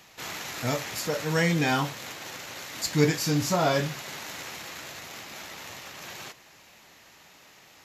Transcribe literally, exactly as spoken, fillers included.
Oh, it's starting to rain now. It's good it's inside.